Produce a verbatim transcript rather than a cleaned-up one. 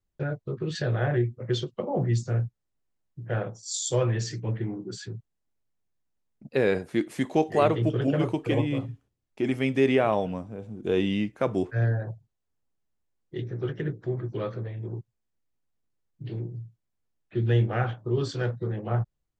tá? Todo pelo cenário, e a pessoa fica mal vista, né? Ficar só nesse conteúdo, assim. É, fi- ficou E aí claro tem pro toda aquela público que tropa, ele, que ele venderia a alma. É, aí acabou. é, e aí tem todo aquele público lá também do, do, que o Neymar trouxe, né? Porque o Neymar